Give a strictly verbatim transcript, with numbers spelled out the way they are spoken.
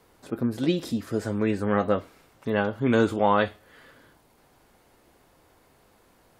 It becomes leaky for some reason or other. You know, who knows why.